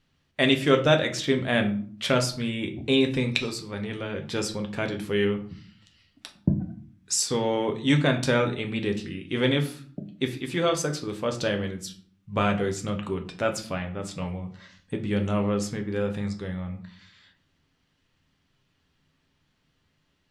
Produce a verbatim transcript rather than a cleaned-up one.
And if you're that extreme end, trust me, anything close to vanilla just won't cut it for you. So you can tell immediately, even if, if, if you have sex for the first time and it's bad or it's not good, that's fine, that's normal. Maybe you're nervous, maybe there are things going on.